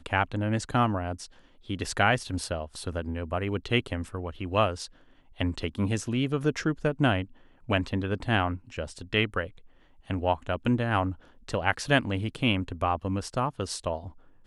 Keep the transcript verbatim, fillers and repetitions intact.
the captain and his comrades, he disguised himself so that nobody would take him for what he was, and taking his leave of the troop that night, went into the town just at daybreak, and walked up and down till accidentally he came to Baba Mustapha's stall,